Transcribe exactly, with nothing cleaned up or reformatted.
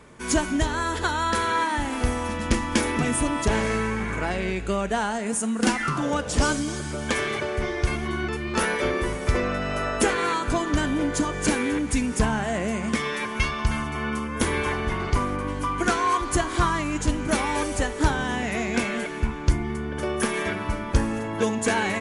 จากนายไม่สนใจใครก็ได้สำหรับตัวฉันถ้าคนนั้นชอบฉันจริงใจพร้อมจะให้ฉันพร้อมจะให้ดวงใจ